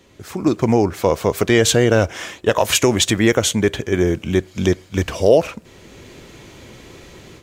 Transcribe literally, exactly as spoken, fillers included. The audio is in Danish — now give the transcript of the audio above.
fuldt ud på mål for, for, for det, jeg sagde der. Jeg kan godt forstå, hvis det virker sådan lidt, øh, lidt, lidt, lidt hårdt.